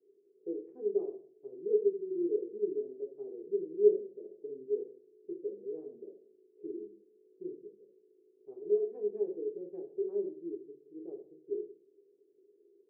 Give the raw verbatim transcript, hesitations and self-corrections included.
可以看到啊，耶稣基督的预言和他的应验的工作是怎么样的去进行的。啊，我们来看看，首先看出埃及记十七到十九